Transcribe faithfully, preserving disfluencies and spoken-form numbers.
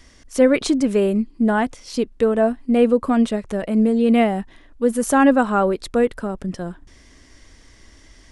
Sir Richard Devine, knight, shipbuilder, naval contractor and millionaire, was the son of a Harwich boat carpenter.